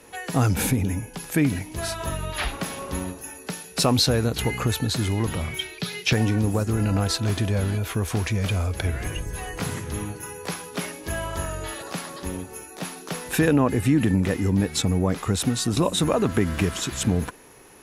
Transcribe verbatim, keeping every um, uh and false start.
I'm feeling feelings. Some say that's what Christmas is all about, changing the weather in an isolated area for a forty-eight hour period. Fear not if you didn't get your mitts on a white Christmas. There's lots of other big gifts at small